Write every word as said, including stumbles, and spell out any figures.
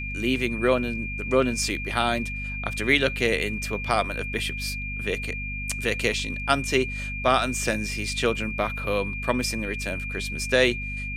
leaving Ronan, the Ronin suit behind. After relocating to apartment of Bishop's vaca- vacation auntie, Barton sends his children back home, promising the return for Christmas Day.